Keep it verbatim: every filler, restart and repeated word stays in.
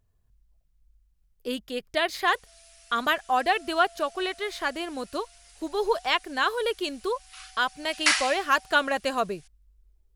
এই কেকটার স্বাদ আমার অর্ডার দেওয়া চকোলেটের স্বাদের মতো হুবহু এক না হলে কিন্তু আপনাকেই পরে হাত কামড়াতে হবে!